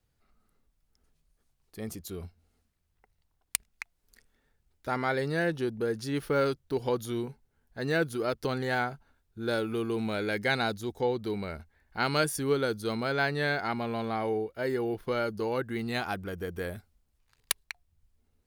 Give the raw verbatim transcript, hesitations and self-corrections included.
twenty-two. Tamale nye dzogbedzi ƒe toxɔdu, enye du etɔ̃lia le lolome le Ghana dukɔwo dome. Ame siwo le dua me la nye amelɔlawo eye woƒe dɔwɔɖoe nye agbledede.